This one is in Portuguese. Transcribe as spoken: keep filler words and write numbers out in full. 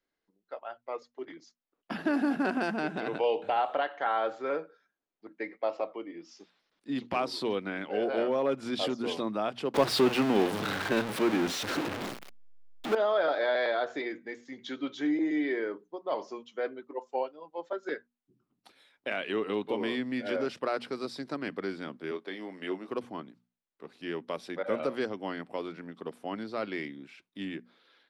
Nunca mais passo por isso. Prefiro voltar para casa do que ter que passar por isso. E tipo, passou, né? Ou, é, ou ela desistiu passou. do estandarte ou passou de novo. Por isso. Não, é, é assim, nesse sentido de... Não, se eu não tiver microfone, eu não vou fazer. É, eu, eu tomei medidas é. práticas assim também. Por exemplo, eu tenho o meu microfone. Porque eu passei é. tanta vergonha por causa de microfones alheios e